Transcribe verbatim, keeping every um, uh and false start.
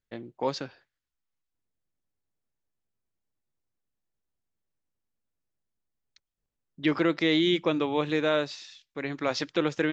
en cosas. Yo creo que ahí cuando vos le das, por ejemplo, acepto los términos